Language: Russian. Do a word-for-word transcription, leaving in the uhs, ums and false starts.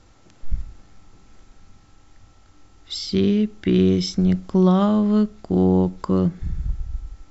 все песни клавы коки